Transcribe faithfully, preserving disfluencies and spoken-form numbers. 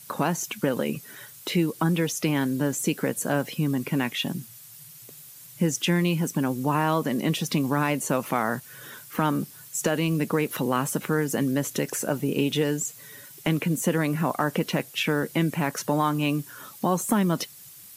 quest, really, to understand the secrets of human connection. His journey has been a wild and interesting ride so far, from studying the great philosophers and mystics of the ages and considering how architecture impacts belonging while simultaneously